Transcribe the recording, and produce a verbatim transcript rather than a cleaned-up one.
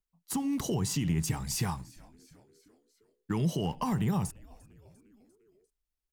宗拓系列奖项，荣获二零二三